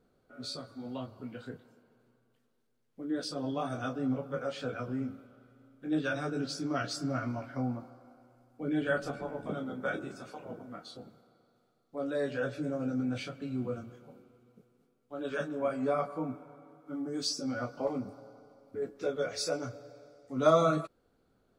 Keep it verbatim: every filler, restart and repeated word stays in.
مساكم الله بكل خير، ولي أسأل الله العظيم رب العرش العظيم أن يجعل هذا الاجتماع اجتماعا مرحوما، وأن يجعل تفرقنا من بعده تفرقا معصوما، وأن لا يجعل فينا ولا منا شقي ولا محروم، وأن يجعلني وإياكم ممن يستمع القول فيتبع أحسنه. أولئك